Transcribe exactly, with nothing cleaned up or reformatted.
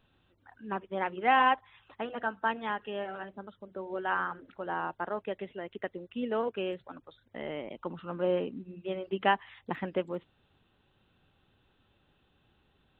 de Navidad. Hay una campaña que organizamos junto con la, con la parroquia, que es la de Quítate un kilo, que es, bueno, pues eh, como su nombre bien indica, la gente pues